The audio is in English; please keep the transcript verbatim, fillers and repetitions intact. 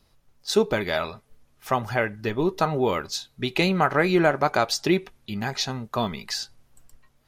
Supergirl, from her debut onwards, became a regular backup strip in Action Comics.